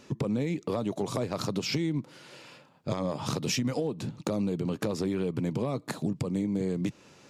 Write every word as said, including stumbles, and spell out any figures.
פני רדיו קול חי החדשים, החדשים מאוד, כאן במרכז העיר בני ברק, אולפנים